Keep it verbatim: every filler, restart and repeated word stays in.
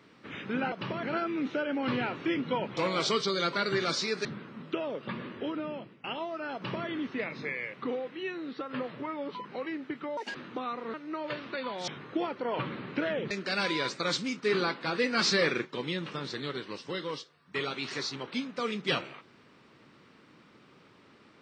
La gran ceremonia. Cinco. Son las ocho de la tarde y las siete. Dos, uno, ahora va a iniciarse. Comienzan los Juegos Olímpicos barra noventa y dos. Cuatro, tres. En Canarias transmite la cadena SER. Comienzan, señores, los Juegos de la vigésimo quinta Olimpiada.